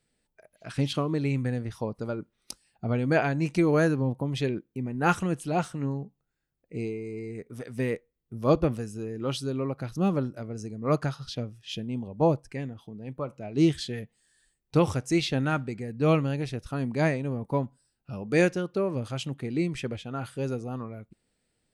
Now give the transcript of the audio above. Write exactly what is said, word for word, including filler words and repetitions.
החיים שלך לא מלאים בנביחות, אבל, אבל אני אומר, אני כאילו רואה את זה במקום של, אם אנחנו הצלחנו, ו, ו, ועוד פעם, וזה לא שזה לא לקח זמן, אבל, אבל זה גם לא לקח עכשיו שנים רבות, כן? אנחנו מדברים פה על תהליך שתוך חצי שנה בגדול, מרגע שהתחלנו עם גיא, היינו במקום הרבה יותר טוב, ורכשנו כלים שבשנה אחרי זה עזרנו לה...